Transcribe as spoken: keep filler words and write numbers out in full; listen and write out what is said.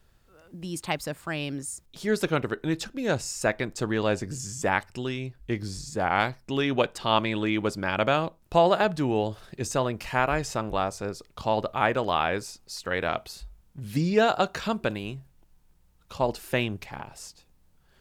these types of frames. Here's the controversy. And it took me a second to realize exactly, exactly what Tommy Lee was mad about. Paula Abdul is selling cat eye sunglasses called Idolize, straight ups, via a company called Famecast.